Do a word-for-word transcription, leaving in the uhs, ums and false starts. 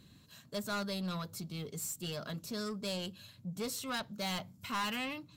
That's all they know what to do, is steal. Until they disrupt that pattern,